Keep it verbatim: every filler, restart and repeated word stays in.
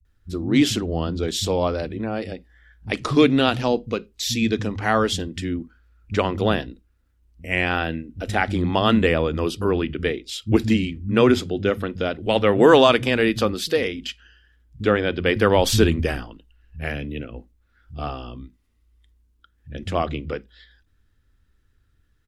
The recent ones, I saw that, you know, I, I, I could not help but see the comparison to John Glenn and attacking Mondale in those early debates, with the noticeable difference that while there were a lot of candidates on the stage during that debate, they were all sitting down and, you know, um, and talking. But